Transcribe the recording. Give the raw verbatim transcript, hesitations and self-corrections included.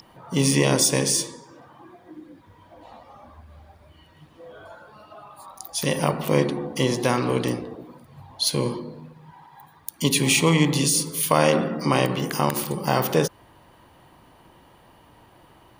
easy access. Say upload is downloading. So it will show you this file might be harmful. I have tested